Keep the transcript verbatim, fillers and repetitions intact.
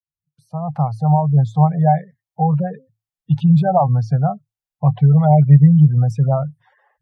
sana tavsiyem al bir enstrüman. Yani orada ikinci el al mesela. Atıyorum eğer dediğin gibi mesela